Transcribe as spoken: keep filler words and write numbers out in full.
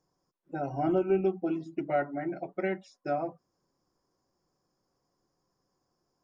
The Honolulu Police Department operates the